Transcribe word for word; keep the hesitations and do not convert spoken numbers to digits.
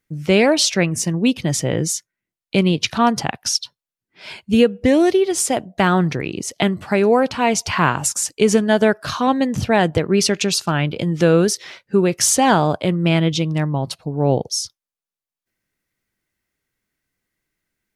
their strengths and weaknesses in each context. The ability to set boundaries and prioritize tasks is another common thread that researchers find in those who excel in managing their multiple roles.